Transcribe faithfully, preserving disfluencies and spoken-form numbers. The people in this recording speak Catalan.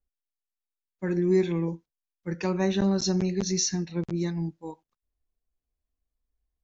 Per lluir-lo, perquè el vegen les amigues i s'enrabien un poc.